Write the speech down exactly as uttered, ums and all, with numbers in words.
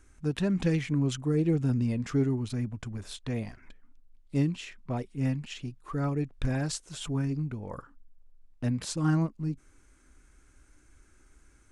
The temptation was greater than the intruder was able to withstand. Inch by inch he crowded past the swaying door and silently